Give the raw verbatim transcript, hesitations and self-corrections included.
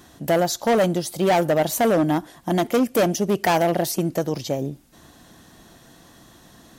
de l'Escola Industrial de Barcelona, en aquell temps ubicada al recinte d'Urgell.